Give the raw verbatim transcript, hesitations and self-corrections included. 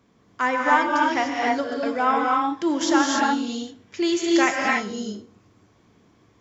I want to have a look around Dushan. Please guide me.